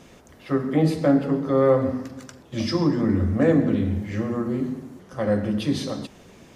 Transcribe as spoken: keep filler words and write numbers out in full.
Surprins pentru că juriul, membrii juriului care au decis